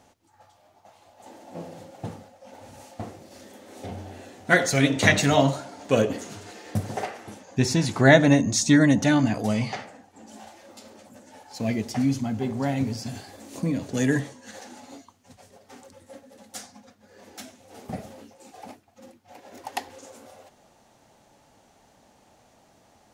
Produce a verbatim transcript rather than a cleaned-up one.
Alright, so I didn't catch it all, but this is grabbing it and steering it down that way. So I get to use my big rag as a cleanup later.